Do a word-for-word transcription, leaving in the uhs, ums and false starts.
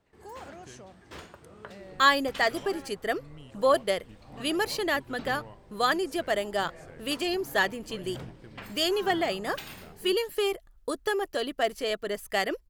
ఆయన తదుపరి చిత్రం బోర్డర్ విమర్శనాత్మక, వాణిజ్యపరంగా విజయం సాధించింది, దేనివల్ల అయినా ఫిలింఫేర్ ఉత్తమ తొలి పరిచయ పురస్కారం